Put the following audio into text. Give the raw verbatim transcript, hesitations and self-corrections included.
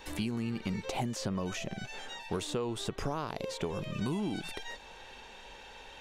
feeling intense emotion, were so surprised or moved